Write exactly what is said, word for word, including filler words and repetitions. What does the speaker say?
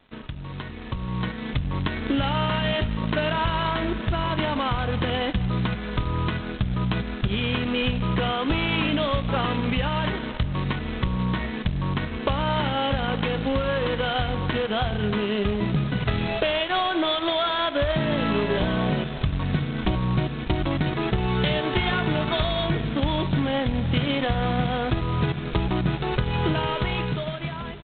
La esperanza de amarte y mi camino cambiar para que pueda quedarme, pero no lo ha de lograr. El diablo con sus mentiras.